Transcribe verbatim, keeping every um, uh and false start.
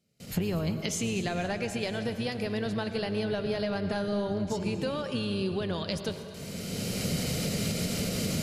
Frío, ¿eh? Sí, la verdad que sí. Ya nos decían que menos mal que la niebla había levantado un poquito y bueno, esto...